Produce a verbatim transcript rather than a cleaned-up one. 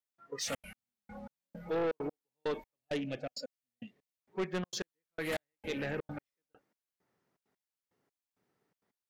और वो बहुत तबाही मचा सकते हैं। कुछ दिनों से देखा गया है कि लहरों में